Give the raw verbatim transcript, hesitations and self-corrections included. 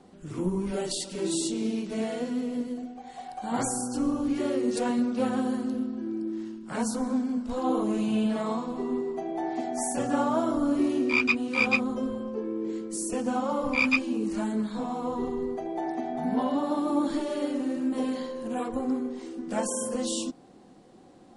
رویش کشیده از توی جنگل، از اون پایینا صدایی میاد، صدایی تنها. ماه مهربون دستش